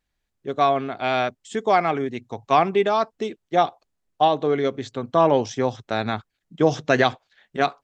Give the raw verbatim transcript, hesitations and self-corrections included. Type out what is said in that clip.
joka on äh, psykoanalyytikko kandidaatti ja Aalto-yliopiston talousjohtajana, johtaja. Ja